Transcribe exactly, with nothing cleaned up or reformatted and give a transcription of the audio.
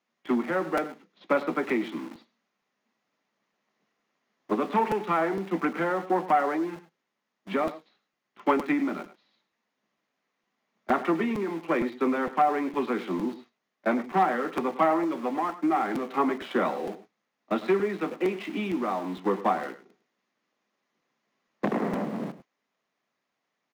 to hairbreadth specifications. With a total time to prepare for firing, just twenty minutes. After being emplaced in their firing positions, and prior to the firing of the Mark nine atomic shell, a series of H E rounds were fired.